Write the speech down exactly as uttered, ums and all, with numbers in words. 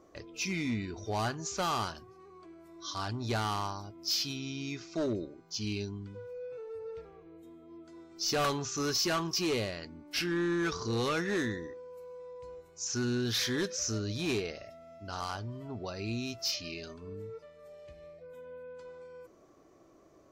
聚还散，寒鸦栖复惊。相思相见知何日？此时此夜难为情。